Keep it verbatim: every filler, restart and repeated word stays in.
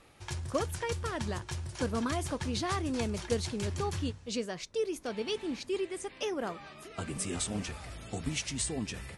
Kocka je padla. Prvomajsko križarjenje med grškimi otoki že za štiristo devetinštirideset evrov. Agencija Sonček. Obišči Sonček.